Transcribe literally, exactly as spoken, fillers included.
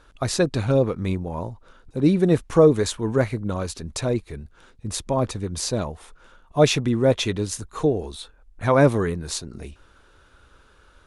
I said to Herbert, meanwhile, that even if Provis were recognised and taken, in spite of himself, I should be wretched as the cause, however innocently.